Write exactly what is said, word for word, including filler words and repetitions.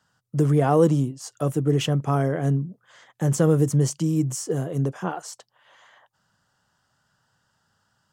the realities of the British Empire and and some of its misdeeds uh, in the past.